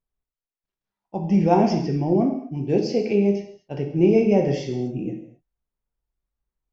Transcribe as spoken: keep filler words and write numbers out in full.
Op dy woansdeitemoarn ûntdutse ik eat dat ik nea earder sjoen hie.